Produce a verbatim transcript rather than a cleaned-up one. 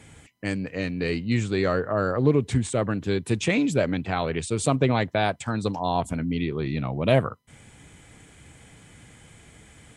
And and they usually are are a little too stubborn to to change that mentality. So something like that turns them off and immediately, you know, whatever.